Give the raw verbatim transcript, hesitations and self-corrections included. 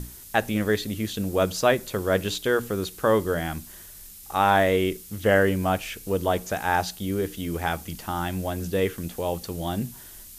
at the University of Houston website to register for this program, I very much would like to ask you if you have the time Wednesday from twelve to one